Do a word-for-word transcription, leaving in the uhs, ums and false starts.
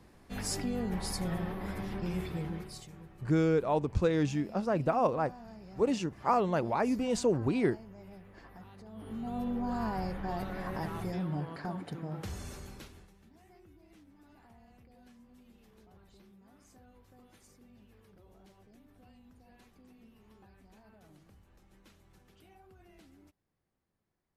Excuse to if it's true. Good, all the players you. I was like, dog, like, what is your problem? Like, why are you being so weird? I don't know why, but I feel more comfortable.